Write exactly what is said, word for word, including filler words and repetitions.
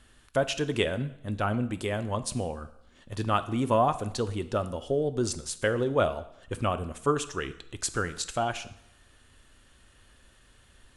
fetched it again, and Diamond began once more, and did not leave off until he had done the whole business fairly well, if not in a first-rate, experienced fashion.